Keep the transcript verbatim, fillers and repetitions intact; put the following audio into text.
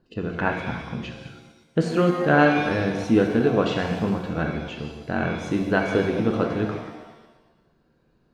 که به قتل محکوم شد. استرود در سیاتل واشنگتن متولد شد. در سیزده سالگی به خاطر